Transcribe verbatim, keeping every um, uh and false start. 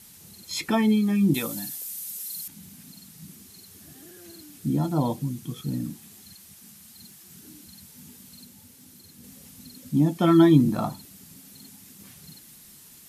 視界にいないんだよね。嫌だわ、ほんとそういうの。見当たらないんだ。